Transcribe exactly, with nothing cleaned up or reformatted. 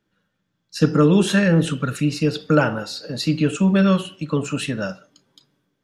Se produce en superficies planas, en sitios húmedos y con suciedad.